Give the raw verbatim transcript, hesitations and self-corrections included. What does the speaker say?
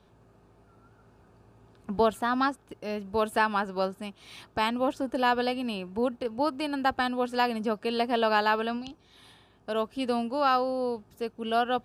ବର୍ଷା ମାସ ବର୍ଷା ମାସ ବୋଲସି ପାନ୍ ବର୍ଷୁଥିଲା ବେଲେ କି ନି ବହୁତ ବହୁତ ଦିନ ଏନ୍ତା ପାନ୍ ବର୍ଷଲା କି ନି ଝକେର୍ ଲେଖା ଲଗାଲା ବେଲେ ମୁଇଁ ରଖି ଦଉଁଗୁ ଆଉ ସେ କୁଲର୍ର